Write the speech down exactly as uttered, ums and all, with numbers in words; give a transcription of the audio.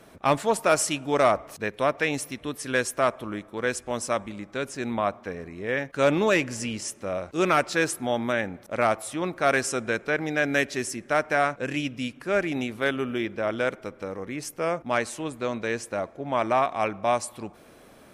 Am fost asigurat de toate instituțiile statului cu responsabilități în materie că nu există în acest moment rațiuni care să determine necesitatea ridicării nivelului de alertă teroristă mai sus de unde este acum, la albastru.